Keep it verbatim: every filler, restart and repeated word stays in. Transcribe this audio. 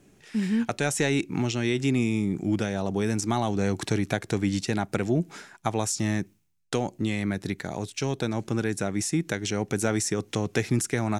Mm-hmm. A to je asi aj možno jediný údaj, alebo jeden z mála údajov, ktorý takto vidíte na prvú a vlastne to nie je metrika. Od čoho ten open rate závisí, takže opäť závisí od toho technického